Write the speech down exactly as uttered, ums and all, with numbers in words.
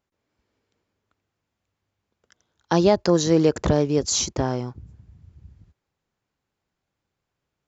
а я тоже электроовец считаю